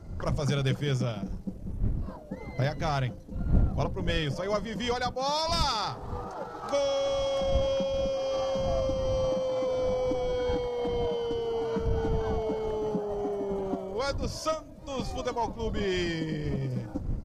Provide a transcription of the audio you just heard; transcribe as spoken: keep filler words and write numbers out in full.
Pra fazer a defesa. Vai a Karen. Bola pro meio. Saiu a Vivi. Olha a bola. Gol! É do Santos Futebol Clube.